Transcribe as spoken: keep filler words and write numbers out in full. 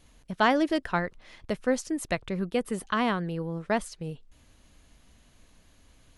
If I leave the cart, the first inspector who gets his eye on me will arrest me.